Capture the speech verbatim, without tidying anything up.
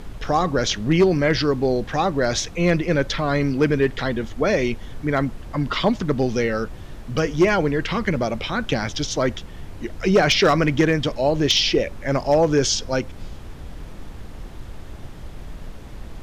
progress, real measurable progress, and in a time limited kind of way. I mean, I'm I'm comfortable there, but yeah, when you're talking about a podcast, it's like, yeah, sure, I'm going to get into all this shit and all this, like,